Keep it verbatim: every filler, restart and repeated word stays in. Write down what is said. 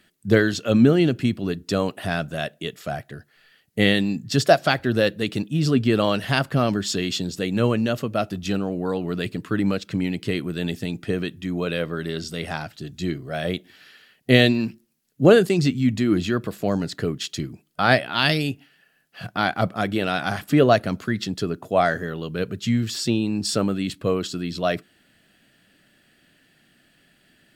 There's a million of people that don't have that it factor. And just that factor that they can easily get on, have conversations. They know enough about the general world where they can pretty much communicate with anything, pivot, do whatever it is they have to do, right? And one of the things that you do is you're a performance coach too. I, I, I again, I, I feel like I'm preaching to the choir here a little bit, but you've seen some of these posts of these life